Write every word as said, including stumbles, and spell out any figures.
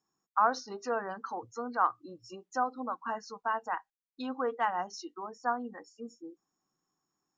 而随着人口增长以及交通的快速发展，亦会带来许多相应的新形。